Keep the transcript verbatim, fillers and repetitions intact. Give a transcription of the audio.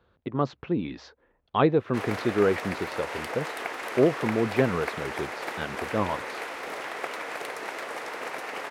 It must please, either from considerations of self-interest or from more generous motives and regards.